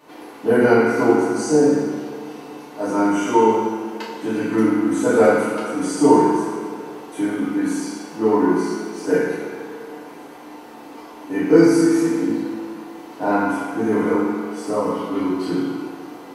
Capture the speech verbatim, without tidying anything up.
No doubt thought the same, as I'm sure did the group who set out these stories to this glorious state. They both succeeded, and with your help, start will too.